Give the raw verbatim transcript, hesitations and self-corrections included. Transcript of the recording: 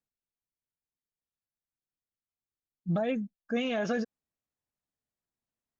भाई कहीं ऐसा